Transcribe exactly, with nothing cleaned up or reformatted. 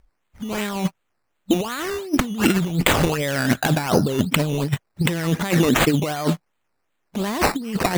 Now, why do we even care about weight gain during pregnancy? Well, last week I